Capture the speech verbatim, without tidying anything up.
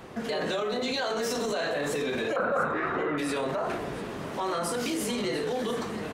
Yani dördüncü gün anlaşıldı zaten sebebi vizyonda. Ondan sonra biz zilleri bulduk.